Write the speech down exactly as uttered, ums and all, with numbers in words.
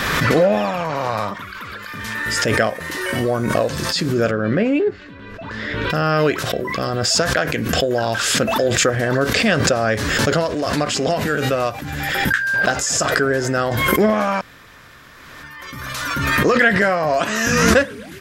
Whoa! Let's take out one of the two that are remaining. Uh, wait, hold on a sec. I can pull off an Ultra Hammer, can't I? Look how much longer the that sucker is now. Whoa! Look at it go!